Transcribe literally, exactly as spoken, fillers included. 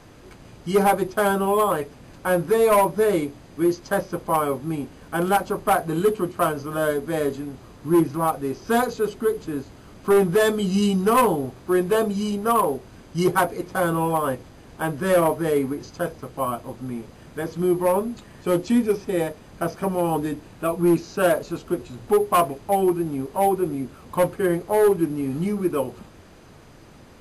ye have eternal life, and they are they which testify of me. And in actual fact, the literal translation version reads like this: search the scriptures, for in them ye know, for in them ye know, ye have eternal life, and they are they which testify of me. Let's move on. So Jesus here has commanded that we search the scriptures, book by book, old and new, old and new, comparing old and new, new with old.